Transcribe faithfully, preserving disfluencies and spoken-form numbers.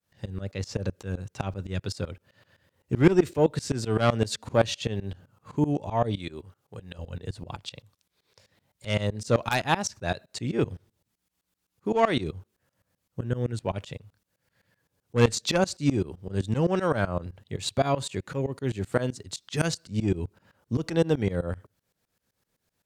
And like I said at the top of the episode, it really focuses around this question, who are you when no one is watching? And so I ask that to you. Who are you when no one is watching? When it's just you, when there's no one around, your spouse, your coworkers, your friends, it's just you looking in the mirror.